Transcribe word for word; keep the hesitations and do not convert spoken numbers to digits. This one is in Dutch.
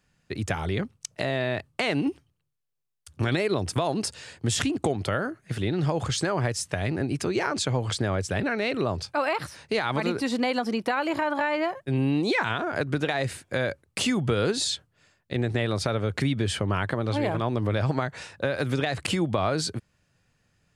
Italië. Uh, en naar Nederland. Want misschien komt er, Evelien, een hogesnelheidslijn, een Italiaanse hogesnelheidslijn naar Nederland. Oh, echt? Ja, want maar die het, tussen Nederland en Italië gaat rijden? Ja, het bedrijf uh, Qbuzz. In het Nederlands zouden we Quibus van maken, maar dat is oh, weer ja. een ander model. Maar uh, het bedrijf Qbuzz